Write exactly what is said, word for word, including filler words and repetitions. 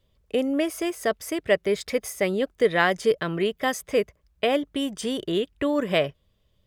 इनमें से सबसे प्रतिष्ठित संयुक्त राज्य अमरीका स्थित एल पी जी ए टूर है।